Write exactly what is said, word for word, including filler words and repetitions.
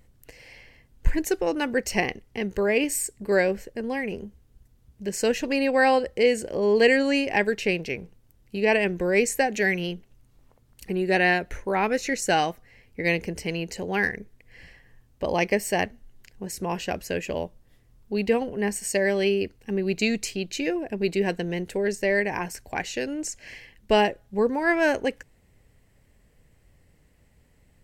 Principle number ten, embrace growth and learning. The social media world is literally ever changing. You got to embrace that journey, and you got to promise yourself you're going to continue to learn. But like I said, with Small Shop Social, we don't necessarily, I mean, we do teach you, and we do have the mentors there to ask questions, but we're more of a, like,